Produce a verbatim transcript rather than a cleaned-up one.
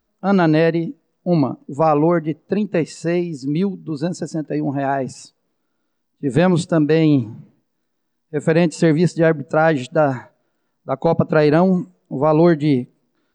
Ana Nery, uma, valor de trinta e seis mil duzentos e sessenta e um reais. Tivemos também referente serviço de arbitragem da, da Copa Trairão, o valor de